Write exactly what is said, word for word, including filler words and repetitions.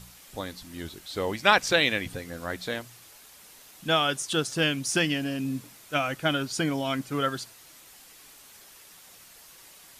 playing some music. So he's not saying anything then, right, Sam? No, it's just him singing and uh, kind of singing along to whatever's.